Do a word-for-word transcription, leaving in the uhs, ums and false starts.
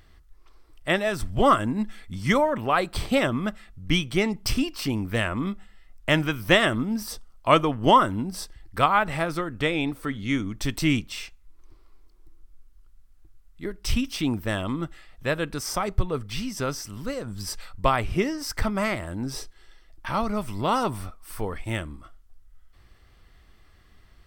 And as one, you're like him, begin teaching them, and the thems are the ones God has ordained for you to teach. You're teaching them that a disciple of Jesus lives by his commands out of love for him.